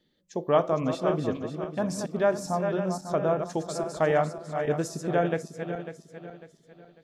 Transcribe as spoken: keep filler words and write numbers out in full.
çok rahat anlaşılabilir. Yani spiral sandığınız kadar çok sık kayan ya da spiralle